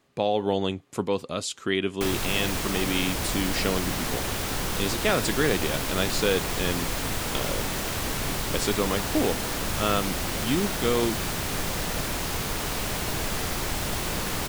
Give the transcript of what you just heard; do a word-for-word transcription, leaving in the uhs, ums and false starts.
ball rolling for both us creatively and for maybe to showing to people. And he's like, yeah, that's a great idea. And I said, and uh, I said to him, like, cool, um, you go